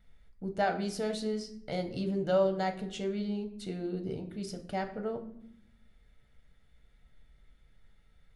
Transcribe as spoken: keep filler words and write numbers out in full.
without resources, and even though not contributing to the increase of capital.